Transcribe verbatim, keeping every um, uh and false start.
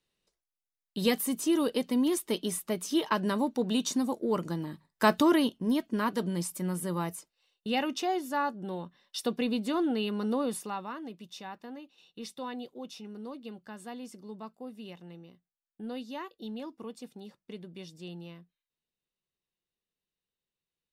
Я цитирую это место из статьи одного публичного органа, который нет надобности называть. Я ручаюсь за одно, что приведенные мною слова напечатаны и что они очень многим казались глубоко верными, но я имел против них предубеждения.